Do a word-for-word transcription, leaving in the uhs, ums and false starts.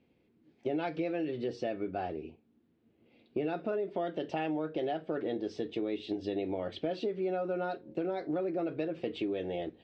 You're not giving to just everybody. You're not putting forth the time, work, and effort into situations anymore, especially if you know they're not they're not really going to benefit you in the end.